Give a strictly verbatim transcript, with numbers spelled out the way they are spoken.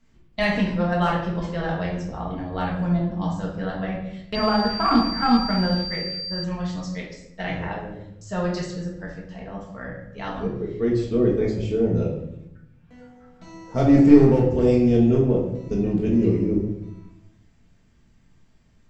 And I think a lot of people feel that way as well. You know, a lot of women also feel that way. And a lot of the songs come from those scrapes, those emotional scrapes that I have. So it just was a perfect title for the album. Great, great story. Thanks for sharing that. How do you feel about playing your new one, the new video, You?